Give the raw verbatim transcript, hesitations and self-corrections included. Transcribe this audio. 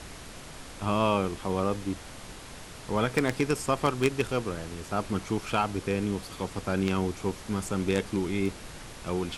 اه الحوارات دي. ولكن اكيد السفر بيدي خبرة، يعني ساعات ما تشوف شعب تاني وثقافة تانية، وتشوف مثلا بياكلوا ايه او